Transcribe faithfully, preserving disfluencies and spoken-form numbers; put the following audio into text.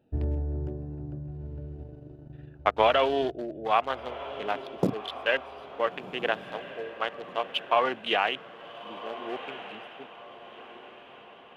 Agora o o o Amazon Elasticsearch suporta integração com o Microsoft Power B I usando o OpenVista.